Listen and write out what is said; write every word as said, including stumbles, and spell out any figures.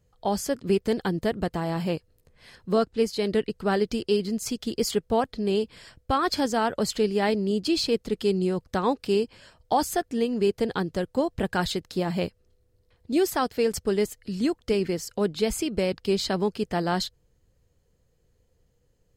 औसत वेतन अंतर बताया है। वर्कप्लेस जेंडर इक्वालिटी एजेंसी की इस रिपोर्ट ने पांच हजार ऑस्ट्रेलियाई निजी क्षेत्र के नियोक्ताओं के औसत लिंग वेतन अंतर को प्रकाशित किया है। New south Wales police Luke Davis और जेसी बेड के शवों की तलाश